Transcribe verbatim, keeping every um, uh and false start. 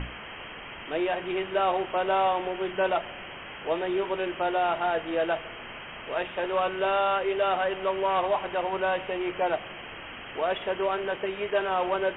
من يهده الله فلا مضل له ومن يضلل فلا هادي له وأشهد أن لا إله إلا الله وحده لا شريك له وأشهد أن سيدنا ونبينا